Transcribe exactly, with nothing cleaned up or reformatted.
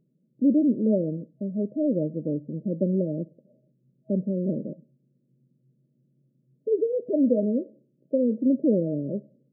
We didn't learn our hotel reservations had been lost until later. So welcome, Denny, started to materialize.